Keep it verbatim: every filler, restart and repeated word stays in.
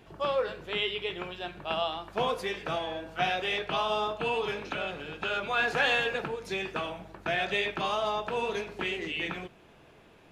For une fille que nous aime pas, faut-il donc faire des pas pour une jeune demoiselle? Faut-il donc faire des pas pour une fille que nous